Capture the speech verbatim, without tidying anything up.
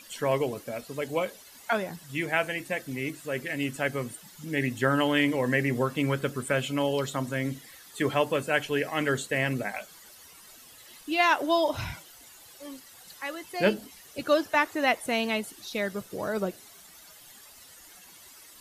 struggle with that. So like what, oh yeah. Do you have any techniques, like any type of maybe journaling or maybe working with a professional or something to help us actually understand that? Yeah, well, I would say That's, it goes back to that saying I shared before, like